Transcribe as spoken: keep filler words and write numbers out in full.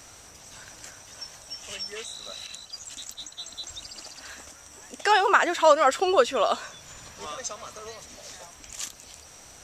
噎死了！刚有马就朝我那边冲过去了。我那小马在路上跑。